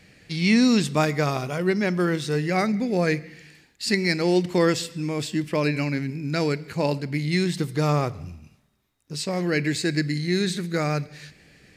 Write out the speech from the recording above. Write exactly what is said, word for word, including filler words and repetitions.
used by God. I remember as a young boy singing an old chorus, most of you probably don't even know it, called To Be Used of God. The songwriter said, to be used of God